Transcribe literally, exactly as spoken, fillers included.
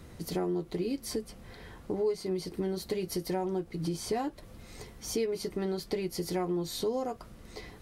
равно тридцать. восемьдесят минус тридцать равно пятьдесят. семьдесят минус тридцать равно сорок.